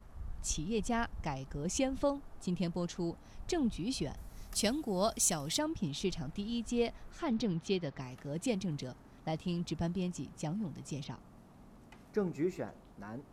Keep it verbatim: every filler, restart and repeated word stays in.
企业家改革先锋今天播出，政局选，全国小商品市场第一街汉正街的改革见证者。来听值班编辑蒋勇的介绍。政局选难，